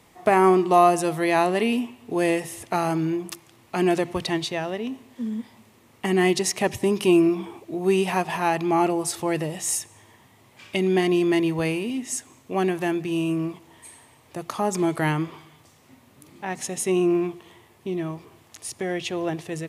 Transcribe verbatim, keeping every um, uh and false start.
bound laws of reality with um, another potentiality. Mm-hmm. And I just kept thinking, we have had models for this in many, many ways. One of them being the cosmogram, accessing, you know, spiritual and physical